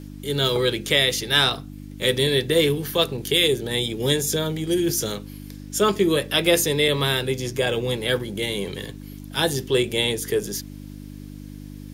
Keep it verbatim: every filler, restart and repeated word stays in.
you know, really cashing out. At the end of the day, who fucking cares, man? You win some, you lose some. Some people, I guess in their mind, they just gotta win every game, man. I just play games because it's